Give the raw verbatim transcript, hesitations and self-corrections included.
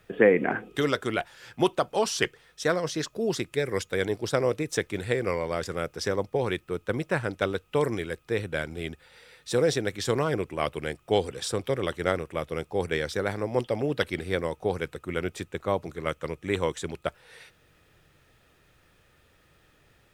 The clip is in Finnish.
seinään. Kyllä, kyllä. Mutta Ossi, siellä on siis kuusi kerrosta ja niin kuin sanoit itsekin heinolalaisena, että siellä on pohdittu, että mitähän tälle tornille tehdään, niin se on ensinnäkin se on ainutlaatuinen kohde. Se on todellakin ainutlaatuinen kohde ja siellähän on monta muutakin hienoa kohdetta kyllä nyt sitten kaupunki laittanut lihoiksi, mutta